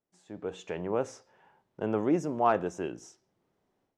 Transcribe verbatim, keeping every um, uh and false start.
super strenuous. And the reason why this is,